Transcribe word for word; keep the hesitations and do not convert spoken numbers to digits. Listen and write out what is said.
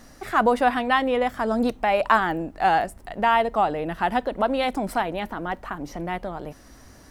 ค่ะโบชัวร์ทางด้านนี้เลยค่ะลองหยิบไปอ่านได้ก่อนเลยนะคะถ้าเกิดว่ามีอะไรสงสัยเนี่ยสามารถถามฉันได้ตลอดเลย